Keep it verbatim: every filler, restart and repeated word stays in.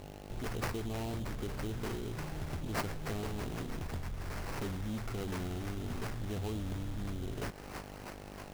Tout récemment, du côté de, de certains produits comme l'héroïne,